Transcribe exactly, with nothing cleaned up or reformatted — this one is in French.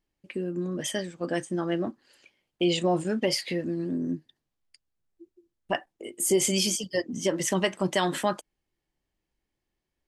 Que bon, bah, ça, je regrette énormément et je m'en veux parce que, mmh, bah, c'est c'est difficile de dire parce qu'en fait, quand tu es enfant,